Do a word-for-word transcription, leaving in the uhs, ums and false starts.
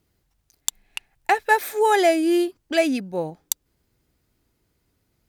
Eƒe fuwo le ɣi kple yibɔ.